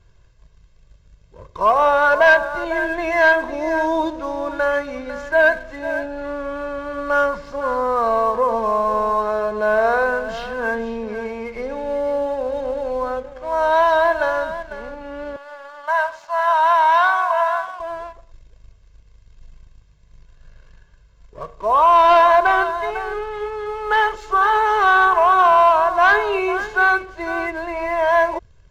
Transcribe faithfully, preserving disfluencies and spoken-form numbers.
وقالت اليهود ليست النصارى على شيء وقالت النصارى وقالت النصارى ليست اليهود